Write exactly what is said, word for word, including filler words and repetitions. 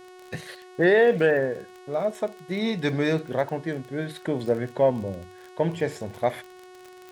Eh ben, là, ça te dit de me raconter un peu ce que vous avez comme, euh, comme tu es centrafricain.